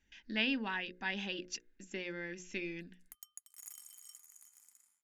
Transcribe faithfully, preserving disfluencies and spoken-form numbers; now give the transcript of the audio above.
Lay Y by H zero soon.